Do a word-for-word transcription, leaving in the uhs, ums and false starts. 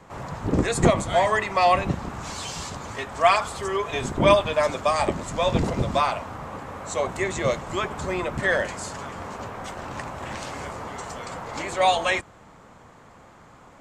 This comes already mounted. It drops through and is welded on the bottom. It's welded from the bottom. So it gives you a good, clean appearance. These are all laser.